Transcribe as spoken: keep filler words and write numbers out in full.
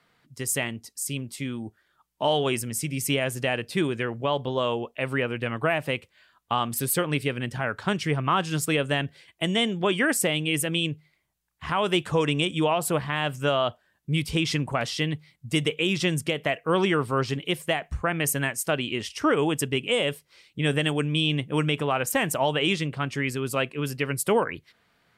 descent seem to always, I mean, C D C has the data too, they're well below every other demographic. Um, so certainly if you have an entire country homogeneously of them, and then what you're saying is, I mean, how are they coding it? You also have the mutation question. Did the Asians get that earlier version? If that premise in that study is true, it's a big if, you know, then it would mean, it would make a lot of sense. All the Asian countries, it was like, it was a different story.